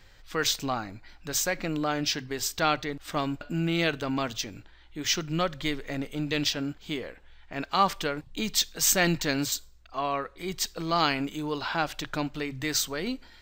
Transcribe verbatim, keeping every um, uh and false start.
first line. The second line should be started from near the margin. You should not give any indentation here. And after each sentence or each line, you will have to complete this way.